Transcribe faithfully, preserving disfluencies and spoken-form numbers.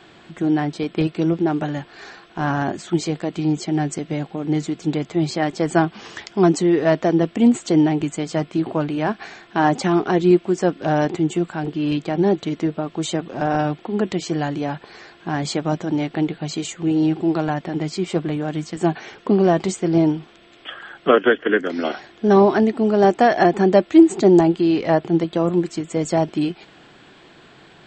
gyunan che te gelup nambala a sunse katini chana jebe ko nezu tinde twensha chezang nganju tanda prince chenangi checha ti kolia chang ari kuzap tunju khangi jana de de ba kushap kungat shilalia sheba to ne kandi khashi shugi kungala tanda chief shop la yori chezang kungala tiselen no ani kungala ta tanda prince chenangi tanda gyorum bichi checha di